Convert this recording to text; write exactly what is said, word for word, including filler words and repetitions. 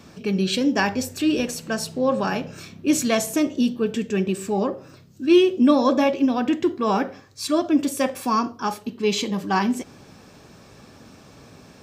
condition, that is three x plus four y is less than equal to twenty-four, we know that in order to plot slope-intercept form of equation of lines,